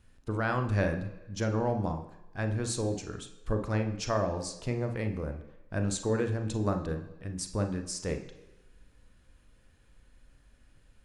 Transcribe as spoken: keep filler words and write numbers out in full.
The Roundhead, General Monk, and his soldiers proclaimed Charles King of England and escorted him to London in splendid state.